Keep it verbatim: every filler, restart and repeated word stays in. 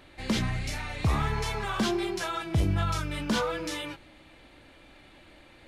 On and on and on and on and on and